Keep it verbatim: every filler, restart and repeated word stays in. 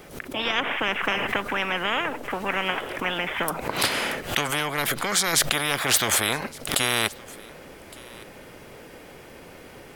Γεια σου, ευχαριστώ που είμαι εδώ, που μπορώ να σας μιλήσω. Το βιογραφικό σας, κυρία Χριστοφή, και